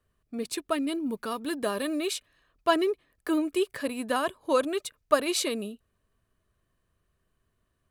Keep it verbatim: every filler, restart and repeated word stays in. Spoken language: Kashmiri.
مےٚ چھ پننین مقابلہٕ دارن نش پنٕنۍ قیمتی خریدار ہورنچ پریشانی۔